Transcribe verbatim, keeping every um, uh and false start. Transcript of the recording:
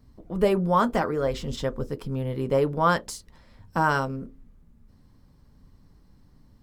they want that relationship with the community. They want, um,